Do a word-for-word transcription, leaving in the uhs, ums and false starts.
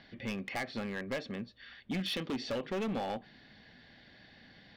paying taxes on your investments, you'd simply sell through them all